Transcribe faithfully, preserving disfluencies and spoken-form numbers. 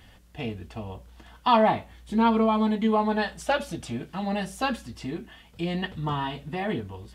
pay the toll. All right, so now what do I want to do? I want to substitute. I want to substitute in my variables.